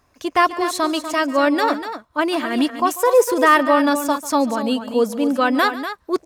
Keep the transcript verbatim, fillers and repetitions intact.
किताबको समीक्षा गर्न अनि हामी कसरी सुधार गर्न सक्छौँ भनी खोजबिन गर्न